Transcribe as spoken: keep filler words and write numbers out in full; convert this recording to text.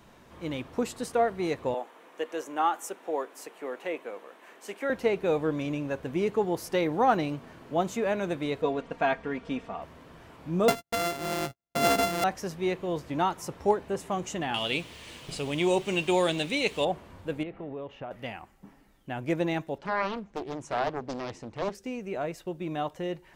in a push-to-start vehicle that does not support secure takeover. Secure takeover meaning that the vehicle will stay running once you enter the vehicle with the factory key fob. Most Lexus vehicles do not support this functionality, so when you open a door in the vehicle, the vehicle will shut down. Now, given ample time, the inside will be nice and toasty, the ice will be melted,